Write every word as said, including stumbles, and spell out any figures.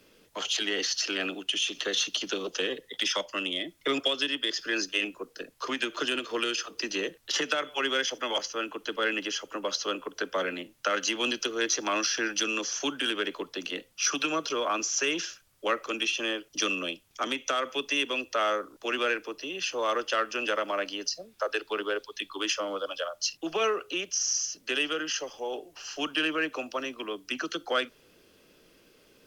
Australia এসেছিলেন উচ্চশিক্ষায় শিক্ষিত হতে একটি স্বপ্ন নিয়ে এবং পজিটিভ এক্সপিরিয়েন্স গেইন করতে। খুবই দুঃখজনক হলেও সত্যি যে সে তার পরিবারের স্বপ্ন বাস্তবায়ন করতে পারেনি, নিজের স্বপ্ন বাস্তবায়ন করতে পারেনি। তার জীবন দিতে হয়েছে মানুষের জন্য ফুড ডেলিভারি করতে গিয়ে, শুধুমাত্র আনসেফ ওয়ার্ক কন্ডিশনের জন্যই। আমি তার প্রতি এবং তার পরিবারের প্রতি সহ আরো চারজন যারা মারা গিয়েছেন তাদের পরিবারের প্রতি গভীর সমবেদনা জানাচ্ছি। উবার ইটস ডেলিভারি সহ ফুড ডেলিভারি কোম্পানিগুলো বিগত কয়েক